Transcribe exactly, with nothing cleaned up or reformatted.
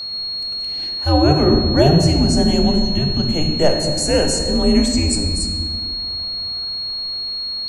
However, Ramsey was unable to duplicate that success in later seasons.